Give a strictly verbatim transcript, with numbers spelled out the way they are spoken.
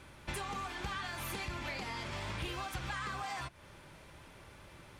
Don't light a cigarette. He was a fire well.